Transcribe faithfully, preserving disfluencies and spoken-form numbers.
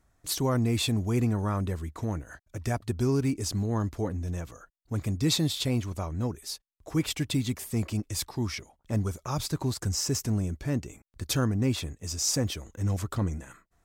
To our nation waiting around every corner, adaptability is more important than ever. When conditions change without notice, quick strategic thinking is crucial. And with obstacles consistently impending, determination is essential in overcoming them.